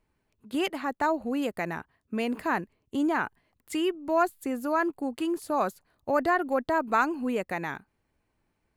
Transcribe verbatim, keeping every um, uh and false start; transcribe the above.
ᱜᱮᱫ ᱦᱟᱛᱟᱣ ᱦᱩᱭ ᱟᱠᱟᱱᱟ, ᱢᱮᱱᱠᱷᱟᱱ ᱤᱧᱟᱹᱜ ᱪᱤᱯᱷᱵᱚᱥ ᱥᱠᱤᱡᱣᱟᱱ ᱠᱩᱠᱤᱝ ᱥᱚᱥ ᱚᱰᱟᱨ ᱜᱚᱴᱟ ᱵᱟᱝ ᱦᱩᱭ ᱟᱠᱟᱱᱟ ᱾